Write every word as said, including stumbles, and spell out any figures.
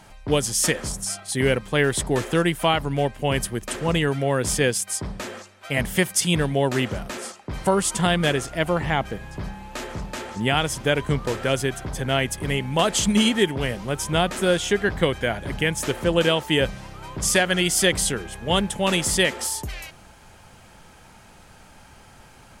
was assists. So you had a player score thirty-five or more points with twenty or more assists and fifteen or more rebounds. First time that has ever happened. And Giannis Antetokounmpo does it tonight in a much-needed win. Let's not uh, sugarcoat that. Against the Philadelphia seventy-sixers, one twenty-six